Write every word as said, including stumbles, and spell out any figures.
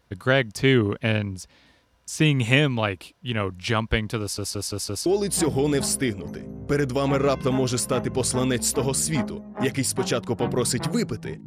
Greg too, and seeing him, like, you know, jumping to the... Коли цього не встигнути. Перед вами раптом може стати посланець з того світу, який спочатку попросить випити,